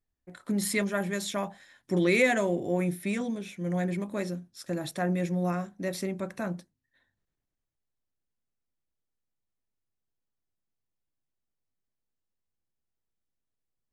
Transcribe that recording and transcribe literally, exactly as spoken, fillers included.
que conhecemos às vezes só por ler ou, ou em filmes, mas não é a mesma coisa. Se calhar estar mesmo lá deve ser impactante.